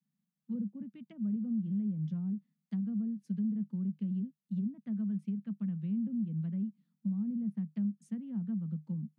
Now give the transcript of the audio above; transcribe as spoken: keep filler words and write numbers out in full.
ஒரு குறிப்பிட்ட வடிவம் இல்லை என்றால் தகவல் சுதந்திர கோரிக்கையில் என்ன தகவல் சேர்க்கப்பட வேண்டும் என்பதை மாநில சட்டம் சரியாக வகுக்கும்.